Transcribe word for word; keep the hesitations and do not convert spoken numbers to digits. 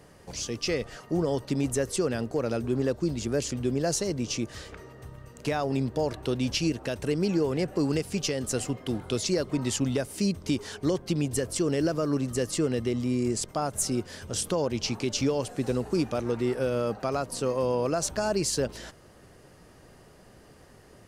Se c'è una ottimizzazione ancora dal duemilaquindici verso il duemilasedici che ha un importo di circa tre milioni e poi un'efficienza su tutto, sia quindi sugli affitti, l'ottimizzazione e la valorizzazione degli spazi storici che ci ospitano qui, parlo di eh, Palazzo Lascaris.